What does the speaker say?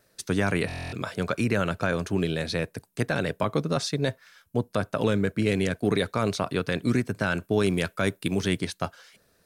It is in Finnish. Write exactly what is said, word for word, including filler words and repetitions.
järjestelmä, jonka ideana kai on suunnilleen se, että ketään ei pakoteta sinne, mutta että olemme pieniä kurja kansa, joten yritetään poimia kaikki musiikista